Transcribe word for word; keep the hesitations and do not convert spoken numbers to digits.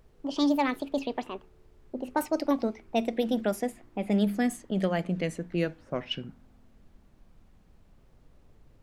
The change is around sixty-three percent. It is possible to conclude that the printing process has an influence in the light intensity absorption.